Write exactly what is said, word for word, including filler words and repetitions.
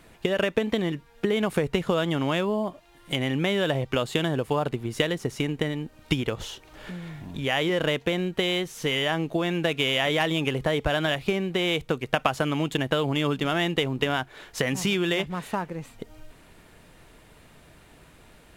que de repente en el pleno festejo de Año Nuevo, en el medio de las explosiones de los fuegos artificiales, se sienten tiros. Mm. Y ahí de repente se dan cuenta que hay alguien que le está disparando a la gente. Esto que está pasando mucho en Estados Unidos últimamente es un tema sensible. Las masacres.